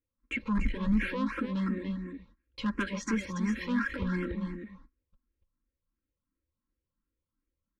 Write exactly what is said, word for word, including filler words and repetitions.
Tu pourrais faire un effort quand même. Tu vas pas rester sans rien faire quand même.